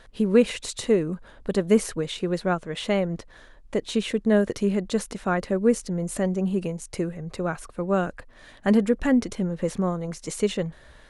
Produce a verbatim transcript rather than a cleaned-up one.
He wished too, but of this wish he was rather ashamed, that she should know that he had justified her wisdom in sending Higgins to him to ask for work, and had repented him of his morning's decision.